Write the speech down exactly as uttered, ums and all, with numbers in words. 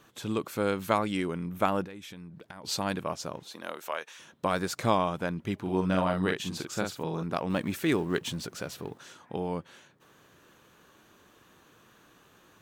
to look for value and validation outside of ourselves. You know, if I buy this car, then people will know I'm rich and successful, and that will make me feel rich and successful. Or